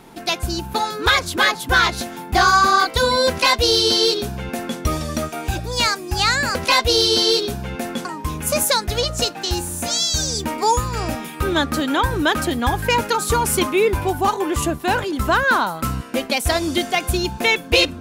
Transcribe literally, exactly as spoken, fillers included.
Les taxis font match, match, match dans toute la ville. Miam, miam, la ville. Ce sandwich était si bon. Maintenant, maintenant, fais attention à ces bulles pour voir où le chauffeur il va. Le klaxon du taxi fait bip.